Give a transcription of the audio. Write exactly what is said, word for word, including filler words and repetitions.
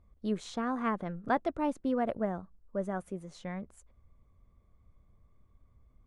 "You shall have him, let the price be what it will," was Elsie's assurance.